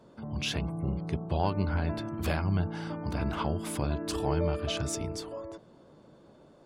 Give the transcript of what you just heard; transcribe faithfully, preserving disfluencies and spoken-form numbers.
und schenken Geborgenheit, Wärme und einen Hauch voll träumerischer Sehnsucht.